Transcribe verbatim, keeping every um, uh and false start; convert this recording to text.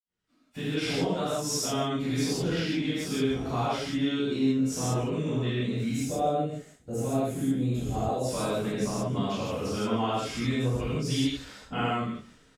finde schon, dass es ähm, gewisse Unterschiede gibt zu dem Pokalspiel in Saarbrücken und in, in Wiesbaden. Das war gefühlt ein Totalausfall der gesamten Mannschaft. Also wenn man mal das Spiel in Saarbrücken sieht, ähm,